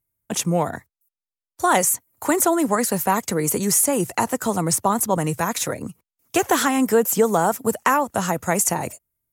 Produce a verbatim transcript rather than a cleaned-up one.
much more. Plus, Quince only works with factories that use safe, ethical, and responsible manufacturing. Get the high-end goods you'll love without the high price tag.